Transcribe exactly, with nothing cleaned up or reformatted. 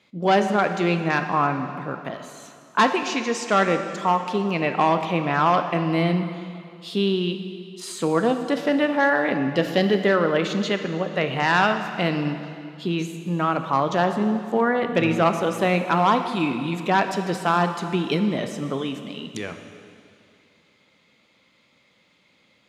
was not doing that on purpose. I think she just started talking and it all came out, and then he sort of defended her and defended their relationship and what they have, and he's not apologizing for it, but he's also saying, I like you. You've got to decide to be in this and believe me. Yeah.